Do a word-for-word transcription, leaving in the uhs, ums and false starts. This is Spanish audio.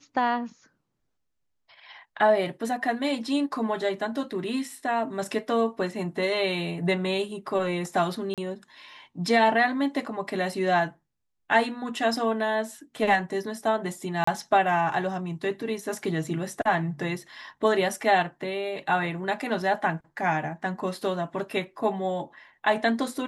estás? A ver, pues acá en Medellín, como ya hay tanto turista, más que todo, pues gente de, de México, de Estados Unidos, ya realmente como que la ciudad, hay muchas zonas que antes no estaban destinadas para alojamiento de turistas que ya sí lo están. Entonces, podrías quedarte a ver una que no sea tan cara, tan costosa, porque como hay tantos